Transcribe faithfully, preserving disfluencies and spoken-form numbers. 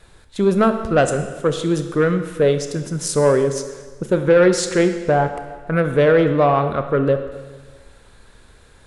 She was not pleasant, for she was grim-faced and censorious, with a very straight back and a very long upper lip.